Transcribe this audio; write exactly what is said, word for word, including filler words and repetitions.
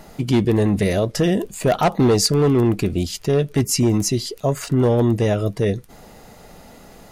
Die gegebenen Werte für Abmessungen und Gewichte beziehen sich auf Normwerte.